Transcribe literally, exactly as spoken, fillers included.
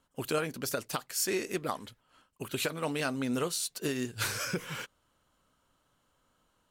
Och då har jag inte beställt taxi ibland. Och då känner de igen min röst i...